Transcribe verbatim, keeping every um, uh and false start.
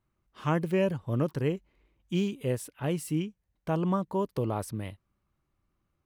Hardware ᱦᱚᱱᱚᱛ ᱨᱮ E S I ᱥᱤ ᱛᱟᱞᱢᱟ ᱠᱚ ᱛᱚᱞᱟᱥ ᱢᱮ ᱾